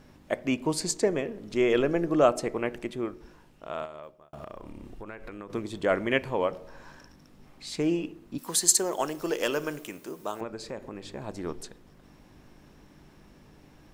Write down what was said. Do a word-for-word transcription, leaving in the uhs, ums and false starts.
একটা ইকোসিস্টেমের যে এলিমেন্টগুলো আছে কোনো একটা কিছুর কোনো একটা নতুন কিছু জার্মিনেট হওয়ার, সেই ইকোসিস্টেমের অনেকগুলো এলিমেন্ট কিন্তু বাংলাদেশে এখন এসে হাজির হচ্ছে।